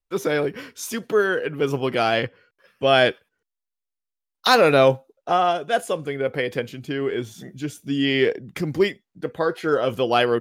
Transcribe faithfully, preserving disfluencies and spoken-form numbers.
to say, like, super invisible guy, but I don't know. Uh, that's something to pay attention to, is just the complete departure of the Lyro